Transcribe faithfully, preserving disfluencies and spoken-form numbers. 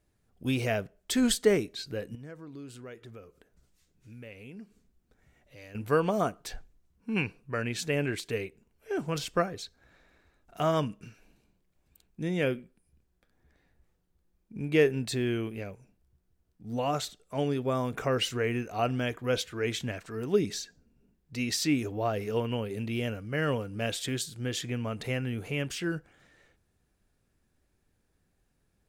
We have two states that never lose the right to vote, Maine and Vermont. Hmm, Bernie Sanders state. Eh, what a surprise. Um, then, you know, get into, you know, lost only while incarcerated, automatic restoration after release. D C, Hawaii, Illinois, Indiana, Maryland, Massachusetts, Michigan, Montana, New Hampshire.